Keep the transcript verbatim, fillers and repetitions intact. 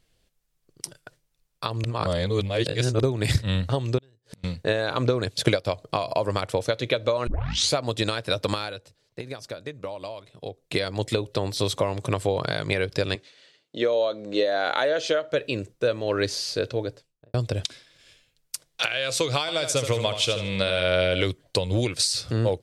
Amdoni. Mm. Amdoni. Mm. Eh, Amdoni skulle jag ta av, av de här två. För jag tycker att Burnley mot United att de är ett, det är ett, ganska, det är ett bra lag. Och eh, mot Luton så ska de kunna få eh, mer utdelning. Jag, eh, jag köper inte Morris-tåget. Jag gör inte det. Jag såg highlightsen från matchen eh, Luton-Wolves. Mm. Och